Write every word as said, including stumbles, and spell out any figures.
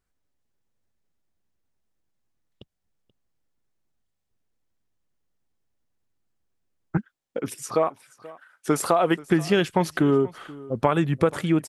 Ce sera, ce sera avec plaisir et je pense que euh, parler du patriotisme